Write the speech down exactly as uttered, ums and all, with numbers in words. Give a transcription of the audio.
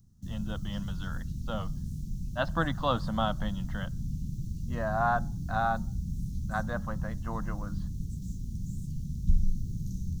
ends up being Missouri. So that's pretty close in my opinion, Trent. Yeah, I I, I definitely think Georgia was